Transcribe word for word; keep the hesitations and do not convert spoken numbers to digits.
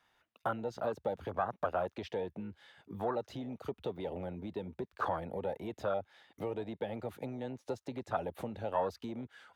Anders als bei privat bereitgestellten, volatilen Kryptowährungen wie dem Bitcoin oder Ether würde die Bank of England das digitale Pfund herausgeben